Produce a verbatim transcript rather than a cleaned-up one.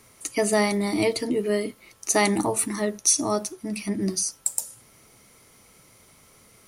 er seine Eltern über seinen Aufenthaltsort in Kenntnis.